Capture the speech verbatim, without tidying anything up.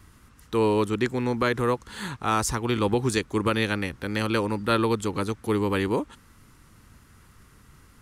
তো যদি কোনোবাই ধৰক ছাগলী ল'ব খোজে কুৰবানীৰ কাৰণে তেনেহ'লে অনুপদাৰ লগত যোগাযোগ কৰিব পাৰিব